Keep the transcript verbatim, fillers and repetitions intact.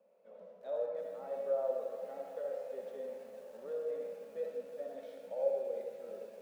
Elegant eyebrow with contrast stitching, really fit and finish all the way through.